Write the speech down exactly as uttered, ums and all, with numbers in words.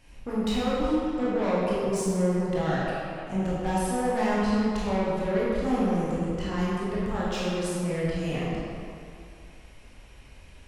When Toby awoke it was nearly dark, and the bustle around him told very plainly that the time for departure was near at hand.